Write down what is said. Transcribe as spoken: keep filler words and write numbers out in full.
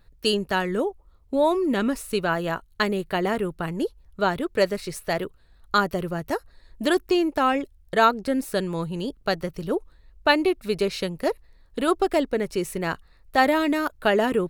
తీన్తాళ్లో ఓం నమఃశివాయ అనే కళారూపాన్ని వారు ప్రదర్శిస్తారు, ఆ తరువాత దృత్తీన్తాళ్ రాగ్జన్ సన్మోహినీ పద్ధతిలో పండిట్ విజయ్ శంకర్ రూపకల్పన చేసిన తరానా కళారూపాన్ని